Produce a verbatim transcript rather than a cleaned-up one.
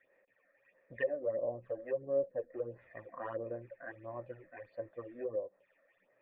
There were also numerous settlers from Ireland and northern and central Europe.